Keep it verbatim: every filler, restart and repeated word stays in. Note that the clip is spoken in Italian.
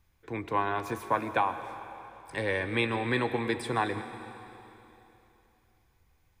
appunto una sessualità eh, meno, meno convenzionale.